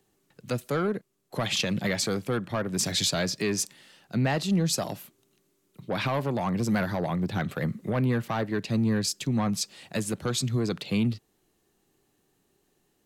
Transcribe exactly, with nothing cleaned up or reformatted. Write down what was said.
The third question, I guess, or the third part of this exercise is imagine yourself, however long, it doesn't matter how long the time frame, one year, five year, ten years, two months, as the person who has obtained